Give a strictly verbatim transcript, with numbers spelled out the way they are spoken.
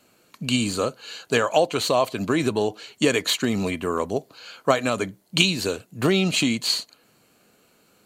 Giza. They are ultra soft and breathable, yet extremely durable. Right now, the Giza Dream Sheets